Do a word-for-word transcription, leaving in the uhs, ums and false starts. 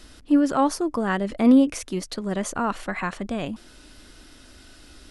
He was also glad of any excuse to let us off for half a day.